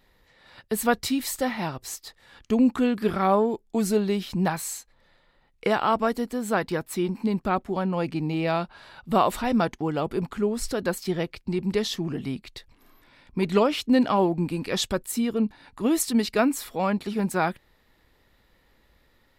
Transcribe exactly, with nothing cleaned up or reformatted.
Es war tiefster Herbst, dunkelgrau, usselig, nass. Er arbeitete seit Jahrzehnten in Papua-Neuguinea, war auf Heimaturlaub im Kloster, das direkt neben der Schule liegt. Mit leuchtenden Augen ging er spazieren, grüßte mich ganz freundlich und sagte: